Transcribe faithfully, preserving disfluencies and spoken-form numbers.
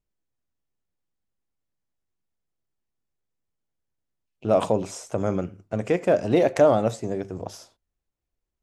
لا خالص تماما، انا كده كده ليه اتكلم عن نفسي نيجاتيف اصلا؟